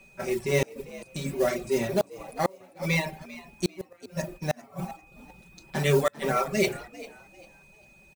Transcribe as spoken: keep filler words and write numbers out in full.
and then eat right then. No, I mean, eat now, and then working out later.